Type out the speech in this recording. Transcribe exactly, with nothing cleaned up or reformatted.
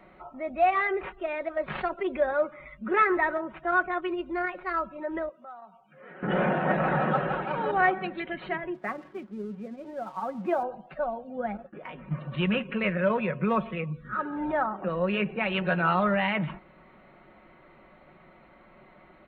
The day I'm scared of a soppy girl, Grandad will start having his nights out in a milk bar. Oh, I think little Shirley fancies you, Jimmy. Oh, don't talk wet. Uh, Jimmy Clitheroe, you're blushing. I'm not. Oh, yes, I am going all right.